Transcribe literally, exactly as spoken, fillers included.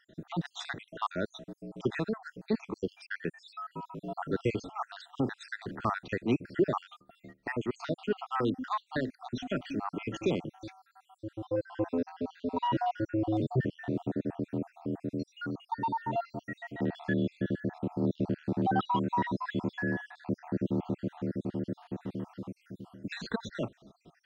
Together, integral circuits are the case of unrestricted current technique theory, as receptors are in complex construction of the exchange. Discuss